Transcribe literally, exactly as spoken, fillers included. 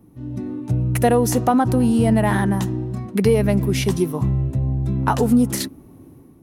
kterou si pamatují jen rána, kdy je venku šedivo a uvnitř